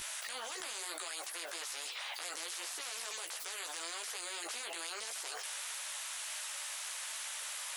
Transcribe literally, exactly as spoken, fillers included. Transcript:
No wonder you were going to be busy. And as you say, how much better than loafing around here doing nothing.